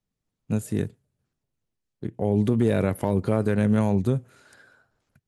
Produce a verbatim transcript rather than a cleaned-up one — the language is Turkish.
Nasıl ya? Oldu bir ara Falcao dönemi oldu.